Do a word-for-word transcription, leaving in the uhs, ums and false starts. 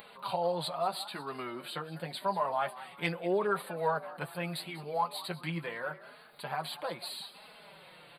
calls us to remove certain things from our life in order for the things he wants to be there to have space.